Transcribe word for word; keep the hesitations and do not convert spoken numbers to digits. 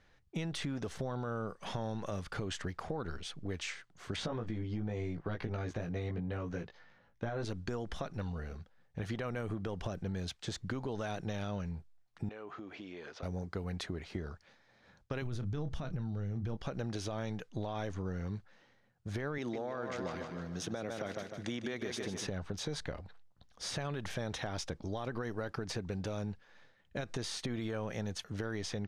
into the former home of Coast Recorders, which for some of you, you may recognize that name and know that that is a Bill Putnam room. And if you don't know who Bill Putnam is, just Google that now and know who he is. I won't go into it here. But it was a Bill Putnam room, Bill Putnam designed live room, very large, large live room. As a matter of fact, fact the, the biggest, biggest in San Francisco. Sounded fantastic. A lot of great records had been done at this studio and its various